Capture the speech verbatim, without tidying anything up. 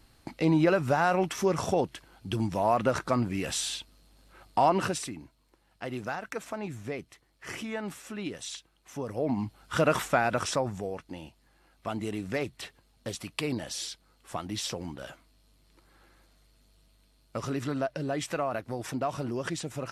en die hele wêreld voor God doemwaardig kan wees. Aangesien uit die werke van die wet geen vlees voor hom geregverdig sal word nie, want deur die wet is die kennis van die sonde. Nou geliefde luisteraar, ek wil vandag 'n logiese